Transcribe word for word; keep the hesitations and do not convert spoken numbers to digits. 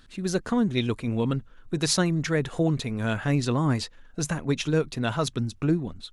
She was a kindly-looking woman, with the same dread haunting her hazel eyes as that which lurked in her husband's blue ones.